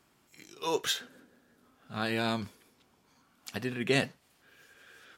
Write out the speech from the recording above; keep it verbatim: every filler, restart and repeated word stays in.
oops, I um, I did it again.